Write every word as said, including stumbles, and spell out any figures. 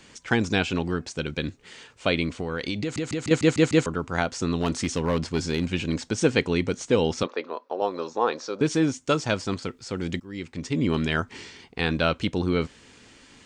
transnational groups that have been fighting for a diff, diff, diff, diff, diff, diff, diff, or perhaps than the one Cecil Rhodes was envisioning specifically, but still something along those lines. So this is does have some sort of degree of continuum there, and uh, people who have